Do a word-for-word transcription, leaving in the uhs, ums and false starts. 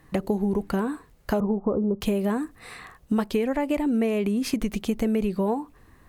ndakũhurũka karũhuho-inĩ kega makĩroragĩra meri cititikĩte mĩrigo